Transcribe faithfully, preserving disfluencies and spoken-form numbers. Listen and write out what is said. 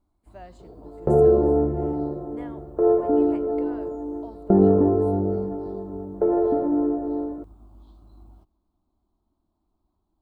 version of yourself. Now, when you let go of the past,